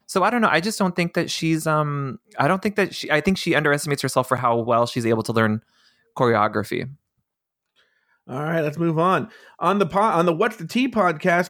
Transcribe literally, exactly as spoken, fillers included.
So I don't know. I just don't think that she's, um, I don't think that she, I think she underestimates herself for how well she's able to learn choreography. All right, let's move on. On the po- on the What's the Tea podcast,